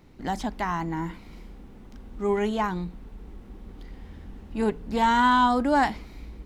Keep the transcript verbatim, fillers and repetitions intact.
ราชการนะรู้หรือยังหยุดยาวด้วย